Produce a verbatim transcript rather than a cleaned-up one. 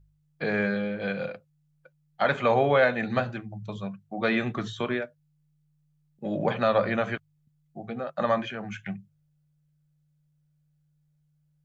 آه، عارف لو هو يعني المهدي المنتظر وجاي ينقذ سوريا و- واحنا رأينا فيه وكده، انا ما عنديش اي مشكلة.